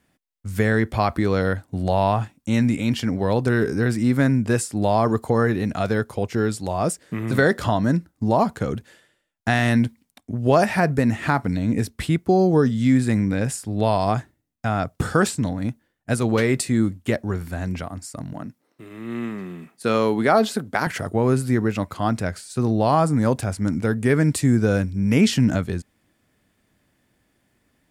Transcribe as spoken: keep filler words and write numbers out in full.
very popular law in the ancient world. There, there's even this law recorded in other cultures' laws. Mm-hmm. It's a very common law code. And what had been happening is people were using this law uh, personally as a way to get revenge on someone. Mm. So we got to just like backtrack. What was the original context? So the laws in the Old Testament, they're given to the nation of Israel.